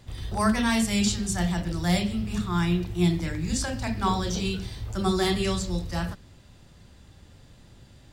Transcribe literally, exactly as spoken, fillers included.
Organizations that have been lagging behind in their use of technology, the millennials will definitely